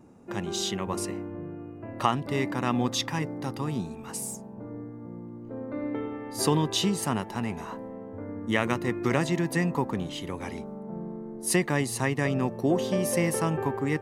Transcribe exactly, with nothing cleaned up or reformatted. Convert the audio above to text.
かに忍ばせ、官邸から持ち帰ったといいます。その小さな種がやがてブラジル全国に広がり、世界最大のコーヒー生産国へ